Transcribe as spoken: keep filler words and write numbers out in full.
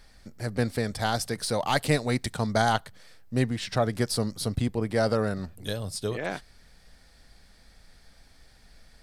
have been fantastic. So I can't wait to come back. Maybe we should try to get some some people together and yeah, let's do it. Yeah.